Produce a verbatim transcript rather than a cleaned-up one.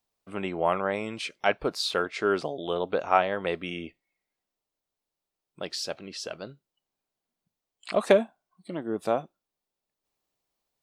seventy-one range. I'd put Searchers a little bit higher, maybe like seventy-seven. Okay, I can agree with that.